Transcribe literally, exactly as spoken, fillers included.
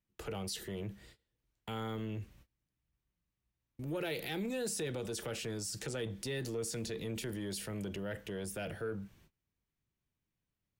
put on screen. Um, what I am going to say about this question is, because I did listen to interviews from the director, is that her